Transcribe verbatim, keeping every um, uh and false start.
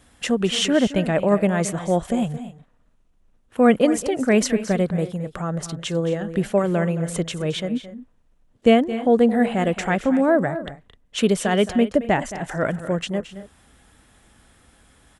She'll be sure to think I organized the whole thing. For an instant, Grace regretted making the promise to Julia before learning the situation. Then, holding her head a trifle more erect, she decided to make the best of her unfortunate